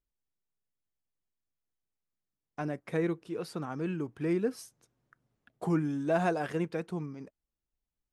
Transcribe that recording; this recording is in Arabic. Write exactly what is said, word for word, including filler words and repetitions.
انا كايروكي اصلا عامل له بلاي ليست كلها الاغاني بتاعتهم من